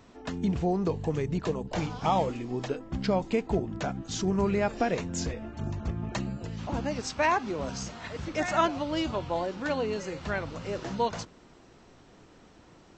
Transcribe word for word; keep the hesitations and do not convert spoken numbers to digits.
In fondo, come dicono qui a Hollywood, ciò che conta sono le apparenze. Oh, I think it's fabulous. It's unbelievable. It really is incredible. It looks